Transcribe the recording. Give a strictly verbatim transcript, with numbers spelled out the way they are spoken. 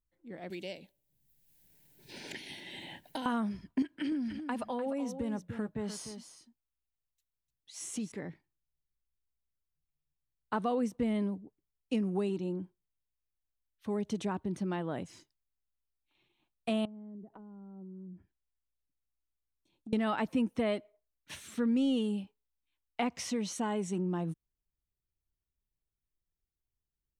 your everyday? Um, I've always, I've always been a been purpose, a purpose seeker. I've always been in waiting for it to drop into my life. And, um, you know, I think that for me, exercising my